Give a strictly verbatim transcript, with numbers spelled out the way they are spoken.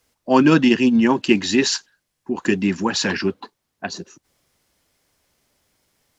on a des réunions qui existent pour que des voix s'ajoutent à cette fois.